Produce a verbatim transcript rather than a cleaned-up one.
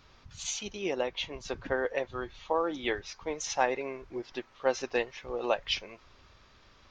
City elections occur every four years coinciding with the presidential election.